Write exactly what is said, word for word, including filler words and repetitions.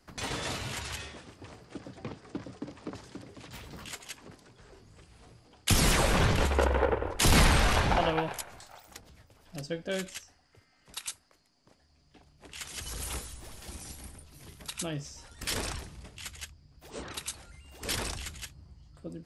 Hallo. Hij is ook dood. Nice. Ik wil die